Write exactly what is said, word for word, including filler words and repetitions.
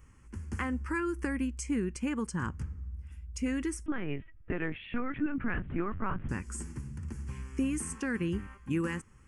and Pro thirty-two Tabletop. Two displays that are sure to impress your prospects. These sturdy U S